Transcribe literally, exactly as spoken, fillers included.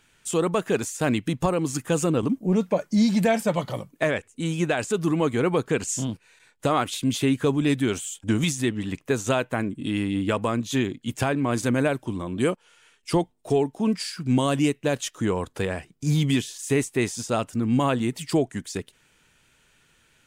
Sonra bakarız. Hani bir paramızı kazanalım. Unutma, iyi giderse bakalım. Evet, iyi giderse duruma göre bakarız. Hı. Tamam, şimdi şeyi kabul ediyoruz. Dövizle birlikte zaten e, yabancı, ithal malzemeler kullanılıyor. Çok korkunç maliyetler çıkıyor ortaya. İyi bir ses tesisatının maliyeti çok yüksek.